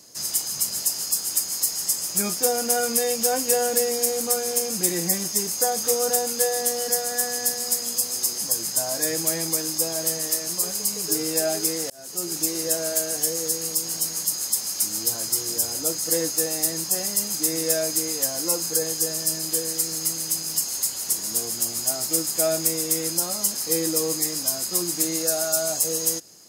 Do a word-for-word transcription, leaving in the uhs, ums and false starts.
Yukana me gayare moy virgencita curandera. Voltare moy voltare moy gaya gaya tus gaya hai. Gaya gaya log presente, gaya gaya log presente. Ilumina tus caminos, ilumina tus viajes.